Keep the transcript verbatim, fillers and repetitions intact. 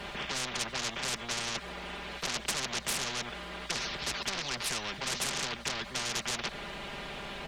Totally chilling. When I get that Dark Knight again.